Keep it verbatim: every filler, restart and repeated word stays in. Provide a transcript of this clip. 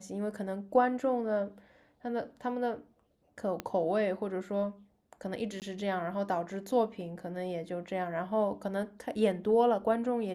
系，因为可能观众的他的他们的口口味或者说可能一直是这样，然后导致作品可能也就这样，然后可能他演多了，观众也